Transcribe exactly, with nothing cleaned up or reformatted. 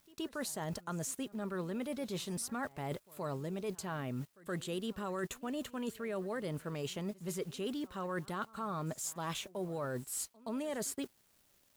fifty percent on the Sleep Number limited edition smart bed for a limited time. For J D Power twenty twenty-three award information, visit j d power dot com slash awards. Only at a Sleep